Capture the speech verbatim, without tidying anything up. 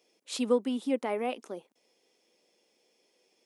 She will be here directly.